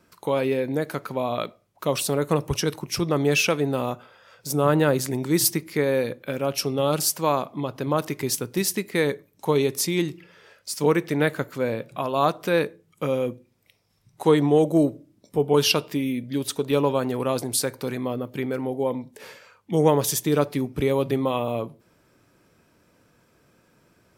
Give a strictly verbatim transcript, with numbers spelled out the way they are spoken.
koja je nekakva, kao što sam rekao na početku, čudna mješavina znanja iz lingvistike, računarstva, matematike i statistike, koji je cilj stvoriti nekakve alate e, koji mogu poboljšati ljudsko djelovanje u raznim sektorima. Na primjer, mogu vam, mogu vam asistirati u prijevodima